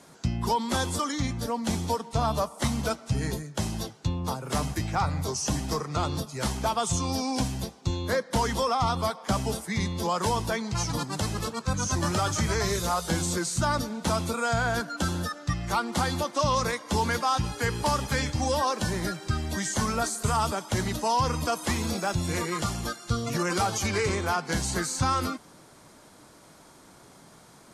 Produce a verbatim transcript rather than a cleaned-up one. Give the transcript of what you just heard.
Con mezzo litro mi portava fin da te, arrampicando sui tornanti andava su e poi volava a capofitto a ruota in giù. Sulla Gilera del sessantatré canta il motore come batte forte il cuore, qui sulla strada che mi porta fin da te, io e la Gilera del sessanta.